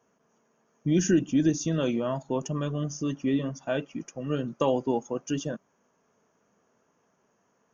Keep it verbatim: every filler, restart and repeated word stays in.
于是橘子新乐园和唱片公司决定采取重振造作和支线。